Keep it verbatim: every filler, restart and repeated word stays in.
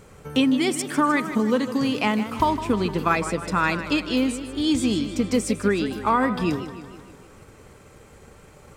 In this current politically and culturally divisive time, it is easy to disagree, argue,